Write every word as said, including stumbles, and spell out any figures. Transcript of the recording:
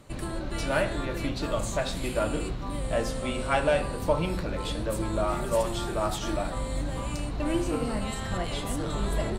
Tonight we are featured on Fashionably Danu as we highlight the For Him collection that we la launched last July. The reason behind this collection is that we